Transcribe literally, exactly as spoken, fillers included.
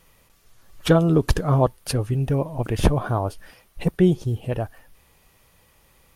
John looked out the window of the show house, happy he had a